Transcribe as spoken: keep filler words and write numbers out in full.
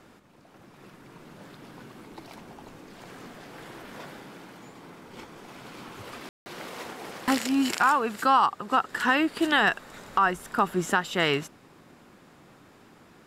As you, oh, we've got, we've got coconut iced coffee sachets.